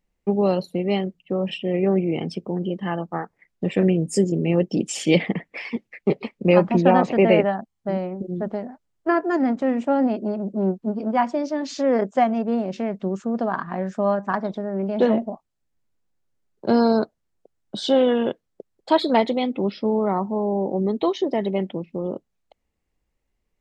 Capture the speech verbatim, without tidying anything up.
如果随便就是用语言去攻击他的话，那说明你自己没有底气，没有啊，他必说的是要非得，对的，对，是嗯，对的。那那呢，就是说你你你你你家先生是在那边也是读书的吧？还是说咋姐就在那边生对，活？嗯，是，他是来这边读书，然后我们都是在这边读书的。